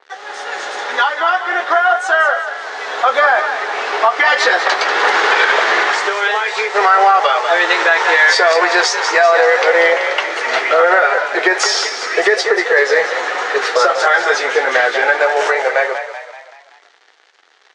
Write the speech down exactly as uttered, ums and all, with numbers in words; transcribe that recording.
I'm not in the crowd, sir. Okay. I'll catch you. Storage. Mikey from my Wabo. Everything back there. So we just yell at everybody. I don't know. It gets, it gets pretty crazy. It's fun. Sometimes, as you can imagine, and then we'll bring the mega.